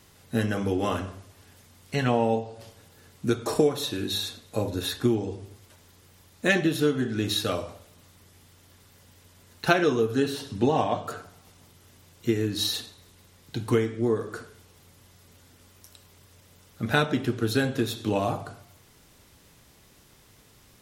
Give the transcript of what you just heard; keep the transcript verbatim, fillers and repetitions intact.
And number one, in all the courses of the school, and deservedly so. Title of this block is The Great Work. I'm happy to present this block